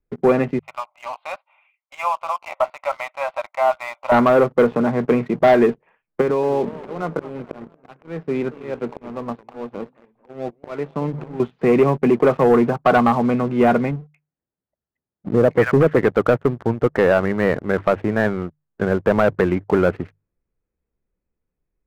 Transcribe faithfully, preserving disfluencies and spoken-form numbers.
que pueden existir los dioses, y otro que básicamente es acerca de trama de los personajes principales. Pero una pregunta, antes de seguirte recordando más cosas, como ¿cuáles son tus series o películas favoritas para más o menos guiarme? Mira, pues fíjate que tocaste un punto que a mí me, me fascina en, en el tema de películas y